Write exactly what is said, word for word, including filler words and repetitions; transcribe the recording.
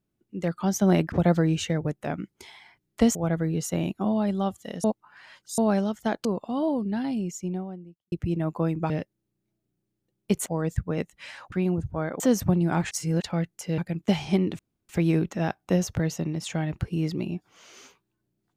they're constantly like, whatever you share with them, this, whatever you're saying, oh, I love this. Oh, oh I love that too. Oh, nice. You know, and they keep, you know, going back. It's forth with agreeing with what this is when you actually see it's hard to the hint for you that this person is trying to please me.